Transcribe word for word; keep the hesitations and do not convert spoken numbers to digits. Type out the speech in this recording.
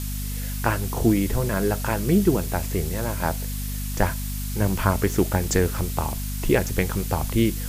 การคุยเท่านั้นและการไม่ด่วนตัดสินเนี่ยแหละครับจะนำพาไปสู่การเจอคำตอบที่อาจจะเป็นคำตอบที่